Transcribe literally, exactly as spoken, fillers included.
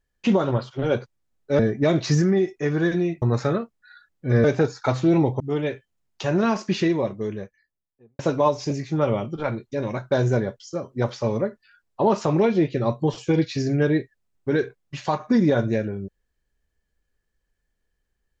Tip animasyon, evet. Ee, yani çizimi, evreni ondan sana. Ee, evet, evet, katılıyorum o konuda. Böyle kendine has bir şey var böyle. Mesela bazı çizgi filmler vardır. Hani genel olarak benzer yapısı, yapısal olarak. Ama Samurai Jack'in atmosferi, çizimleri böyle bir farklıydı yani diğerlerinden.